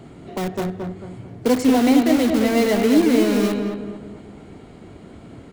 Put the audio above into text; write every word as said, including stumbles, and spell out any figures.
Próximamente, el veintinueve de abril, eh,